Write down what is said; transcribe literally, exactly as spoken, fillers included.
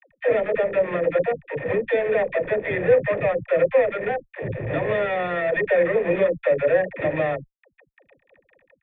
ನಾಮಕರಣ ಮಾಡಬೇಕು. ಮುಂಚೆಯಿಂದ ಪದ್ಧತಿ ಇದೆ, ಫೋಟೋ ಹಾಕ್ತಾ ಇರುತ್ತೆ, ಅದನ್ನ ನಮ್ಮ ಅಧಿಕಾರಿಗಳು ಮುಂದುವರಿಸ್ತಾ ಇದ್ದಾರೆ. ನಮ್ಮ